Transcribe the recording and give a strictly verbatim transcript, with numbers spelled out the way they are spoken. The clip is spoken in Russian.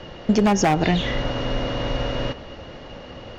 динозавры